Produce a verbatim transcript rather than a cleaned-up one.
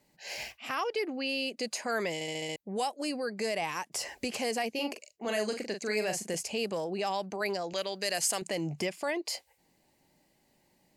How did we determine what we were good at? Because I think when I look at the three of us at this table, we all bring a little bit of something different.